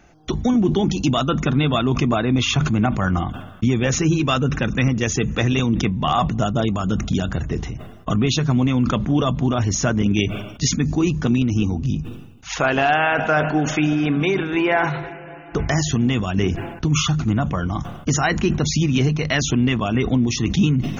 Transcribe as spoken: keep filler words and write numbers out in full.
तो उन बुतों की इबादत करने वालों के बारे में शक में न पड़ना। ये वैसे ही इबादत करते हैं जैसे पहले उनके बाप दादा इबादत किया करते थे, और बेशक हम उन्हें उनका पूरा पूरा हिस्सा देंगे जिसमें कोई कमी नहीं होगी। फला तकु फी मिर्या, तो ऐ सुनने वाले तुम शक में न पड़ना। इस आयत की एक तफसीर यह है कि ऐ सुनने वाले उन मुशरिकीन